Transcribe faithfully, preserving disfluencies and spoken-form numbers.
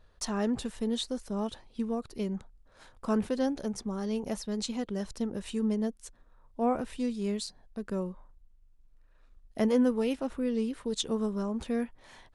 Time to finish the thought, he walked in, confident and smiling as when she had left him a few minutes or a few years ago. And in the wave of relief which overwhelmed her,